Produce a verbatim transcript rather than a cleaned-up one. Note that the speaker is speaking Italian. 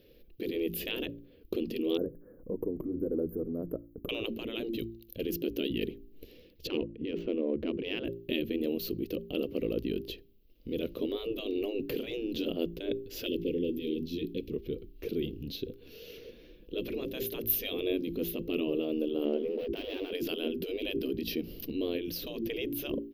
per iniziare, continuare o concludere la giornata con una parola in più rispetto a ieri. Ciao, io sono Gabriele e veniamo subito alla parola di oggi. Mi raccomando, non cringiate se la parola di oggi è proprio cringe. La prima testazione di questa parola nella lingua italiana risale al duemiladodici, ma il suo utilizzo